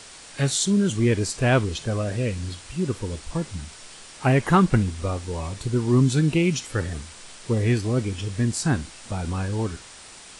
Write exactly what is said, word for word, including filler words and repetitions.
As soon as we had established Delahaye in his beautiful apartment, I accompanied Bavois to the rooms engaged for him, where his luggage had been sent by my order.